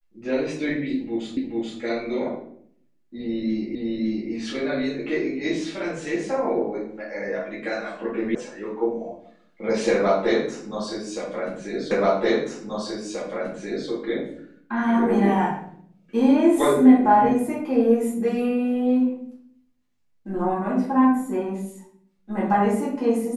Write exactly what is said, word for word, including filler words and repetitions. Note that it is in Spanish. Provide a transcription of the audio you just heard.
Ya le estoy vi- bus- buscando y, y- y suena bien. ¿Qué, es francesa o eh, americana? Porque vi salió como Reservatet, no sé si sea francés, Reservatet, no sé si sea francés o qué, Ah, pero mira, es, ¿cuál? me Ujú. parece que es de, no, no es francés. Me parece que es